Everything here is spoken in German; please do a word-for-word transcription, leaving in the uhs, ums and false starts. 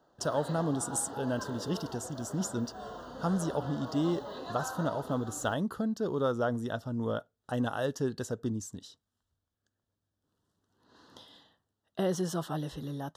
Aufnahme, und es ist natürlich richtig, dass Sie das nicht sind. Haben Sie auch eine Idee, was für eine Aufnahme das sein könnte, oder sagen Sie einfach nur eine alte, deshalb bin ich es nicht? Es ist auf alle Fälle